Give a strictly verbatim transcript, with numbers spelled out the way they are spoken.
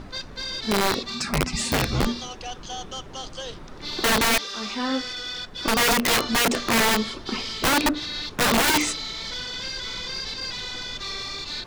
twenty-seven. And I have already got rid of, I think, at least